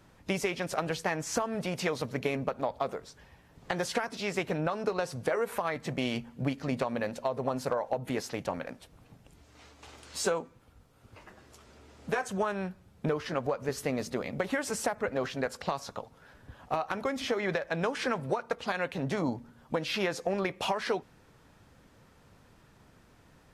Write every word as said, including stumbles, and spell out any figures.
These agents understand some details of the game, but not others. And the strategies they can nonetheless verify to be weakly dominant are the ones that are obviously dominant. So that's one notion of what this thing is doing. But here's a separate notion that's classical. Uh, I'm going to show you that a notion of what the planner can do when she has only partial